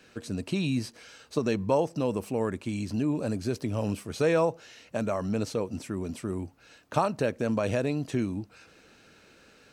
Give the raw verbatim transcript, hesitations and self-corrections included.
in the Keys, so they both know the Florida Keys, new and existing homes for sale, and are Minnesotan through and through. Contact them by heading to